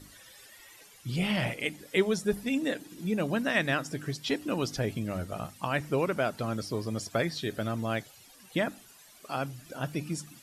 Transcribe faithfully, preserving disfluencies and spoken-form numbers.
Yeah, it it was the thing that, you know, when they announced that Chris Chibnall was taking over, I thought about Dinosaurs on a Spaceship, and I'm like, yep, I, I think he's